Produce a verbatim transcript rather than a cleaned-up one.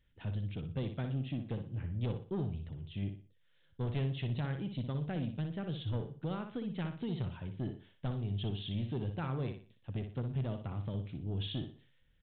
她正准备搬出去跟男友厄尼同居。某天，全家人一起帮黛比搬家的时候，格拉瑟一家最小的孩子，当年只有十一岁的大卫，他被分配到打扫主卧室。